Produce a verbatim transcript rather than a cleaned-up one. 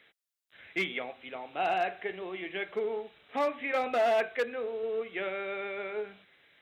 Et en filant ma quenouille, je cours, en filant ma quenouille.